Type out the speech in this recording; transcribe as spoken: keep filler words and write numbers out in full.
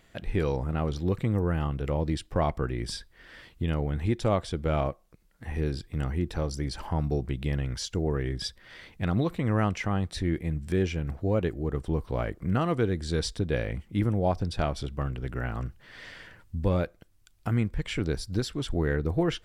that hill and I was looking around at all these properties, you know, when he talks about his, you know, he tells these humble beginning stories, and I'm looking around trying to envision what it would have looked like. None of it exists today. Even Wathen's house is burned to the ground. But, I mean, picture this. This was where the horse